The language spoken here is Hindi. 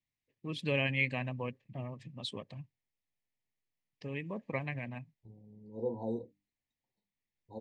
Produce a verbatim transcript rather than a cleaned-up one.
उस दौरान ये गाना बहुत फेमस हुआ था। तो ये बहुत पुराना गाना है। हम्म, अरे भाई,